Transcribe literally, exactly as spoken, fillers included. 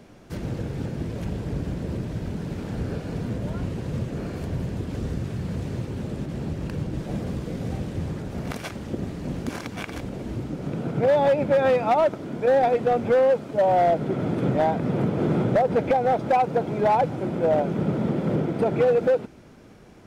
Very, very hot, very dangerous. Uh, to, yeah, that's the kind of start that we like, but uh, it's okay a bit.